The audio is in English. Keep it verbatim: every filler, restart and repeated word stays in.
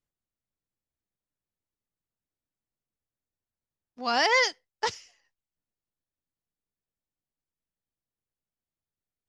What?